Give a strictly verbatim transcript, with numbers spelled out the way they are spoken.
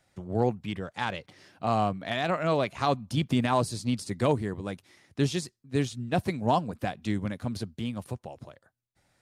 world beater at it. Um, and I don't know like how deep the analysis needs to go here, but like there's just there's nothing wrong with that dude when it comes to being a football player.